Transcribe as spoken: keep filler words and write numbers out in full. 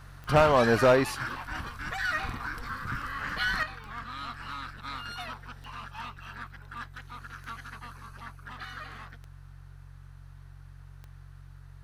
Time on this ice.